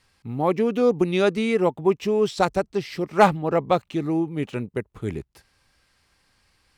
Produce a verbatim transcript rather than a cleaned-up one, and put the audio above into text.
موجودٕ بنیٲدی رۄقبہٕ چھُ ستھ ہتھ تہٕ شُراہ مربع کلومیٹرن پٮ۪ٹھ پھہلِتھ۔